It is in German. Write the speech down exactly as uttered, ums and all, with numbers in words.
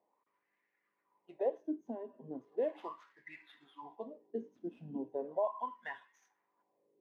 Die beste Zeit, um das Wildschutzgebiet zu besuchen, ist zwischen November und März.